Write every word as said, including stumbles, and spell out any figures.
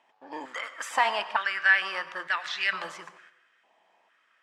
sem aquela ideia de, de algemas e de